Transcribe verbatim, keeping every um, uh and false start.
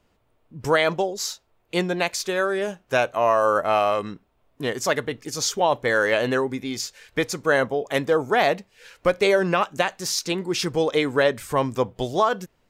brambles in the next area that are, um, you know, it's like a big, it's a swamp area, and there will be these bits of bramble, and they're red, but they are not that distinguishable a red from the blood